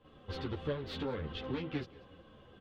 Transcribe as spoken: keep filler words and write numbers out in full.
To the phone storage. Link is